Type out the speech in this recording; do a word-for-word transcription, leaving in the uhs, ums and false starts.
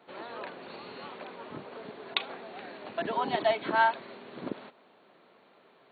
Doon niya dahil ha.